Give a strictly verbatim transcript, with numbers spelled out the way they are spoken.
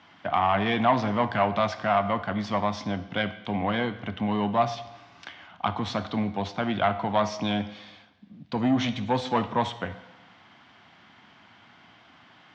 A je naozaj veľká otázka, veľká výzva vlastne pre to moje, pre tú moju oblasť, ako sa k tomu postaviť, ako vlastne to využiť vo svoj prospech.